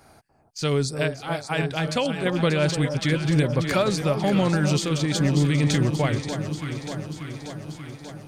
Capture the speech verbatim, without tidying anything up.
So is I, I, I told everybody last week that you had to do that because the homeowners association you're moving into requires it.